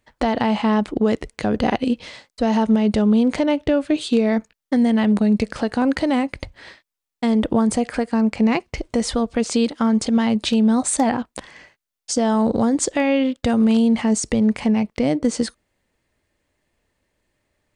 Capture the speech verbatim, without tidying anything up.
that I have with GoDaddy. So I have my domain connect over here, and then I'm going to click on connect. And once I click on connect, this will proceed onto my Gmail setup. So once our domain has been connected, this is